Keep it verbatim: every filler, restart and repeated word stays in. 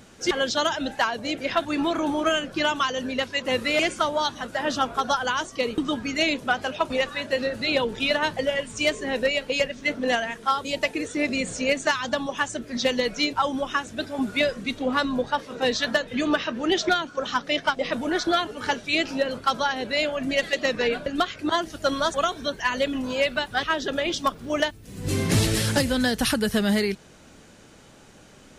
على جرائم التعذيب يحبوا يمروا مرور الكرام على الملفات هذه. سياسة واضحة انتهجها القضاء العسكري منذ بداية بعد الحكم الملفات هذه وغيرها. السياسة هذه هي الإفلات من العقاب، هي تكريس هذه السياسة، عدم محاسبة الجلادين أو محاسبتهم بتهم مخففة جدا. اليوم ما حبوناش نعرفوا الحقيقة، ما حبوناش نعرفوا الخلفيات للقضاء هذه والملفات هذه. المحكمة لفت النص ورفضت إعلام النيابة، حاجة ما هيش مقبولة. أيضا تحدث مهاري